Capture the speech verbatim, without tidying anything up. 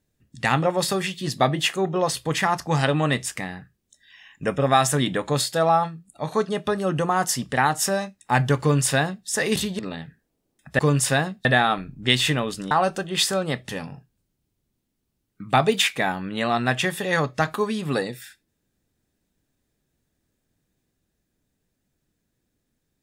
Dámrovo soužití s babičkou bylo zpočátku harmonické. Doprovázel ji do kostela, ochotně plnil domácí práce a dokonce se i řídili. Dokonce, teda většinou z nich, ale totiž silně přil. Babička měla na Jeffreyho takový vliv,